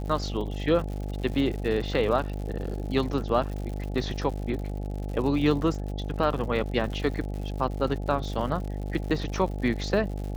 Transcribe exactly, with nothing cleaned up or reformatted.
nasıl oluşuyor? İşte bir e, şey var, e, yıldız var, bir kütlesi çok büyük. E, bu yıldız süpernova yapı, yani çöküp patladıktan sonra kütlesi çok büyükse